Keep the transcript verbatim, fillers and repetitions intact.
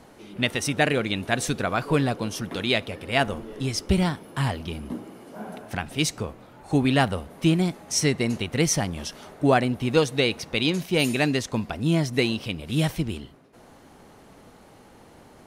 Necesita reorientar su trabajo en la consultoría que ha creado y espera a alguien. Francisco, jubilado, tiene setenta y tres años, cuarenta y dos de experiencia en grandes compañías de ingeniería civil.